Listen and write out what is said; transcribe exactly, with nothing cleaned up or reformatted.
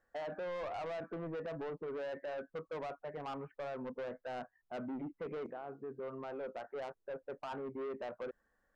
এত আবার তুমি যেটা বলছো যে একটা ছোট্ট বাচ্চাকে মানুষ করার মতো একটা আহ, বীজ থেকে গাছ যে জন্মালো তাকে আস্তে আস্তে পানি দিয়ে তারপরে